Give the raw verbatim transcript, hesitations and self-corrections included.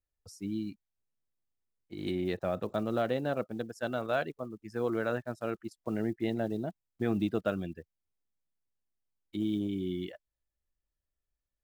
así, y estaba tocando la arena, de repente empecé a nadar y cuando quise volver a descansar al piso, poner mi pie en la arena, me hundí totalmente. Y